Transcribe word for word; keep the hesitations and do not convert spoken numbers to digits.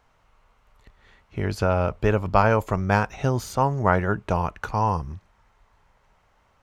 Here's a bit of a bio from Matt Hill Songwriter dot com.